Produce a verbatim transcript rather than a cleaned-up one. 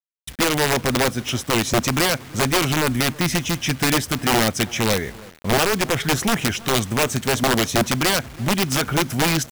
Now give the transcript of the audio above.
С первого по двадцать шестое сентября задержано две тысячи четыреста тринадцать человек. В народе пошли слухи, что с двадцать восьмого сентября будет закрыт выезд